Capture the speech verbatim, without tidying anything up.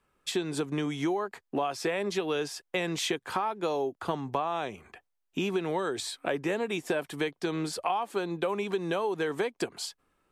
of New York, Los Angeles, and Chicago combined. Even worse, identity theft victims often don't even know they're victims.